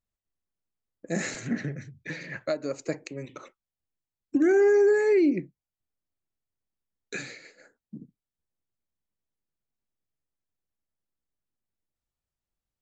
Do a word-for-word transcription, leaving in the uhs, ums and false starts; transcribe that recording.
بعد ما افتك منكم.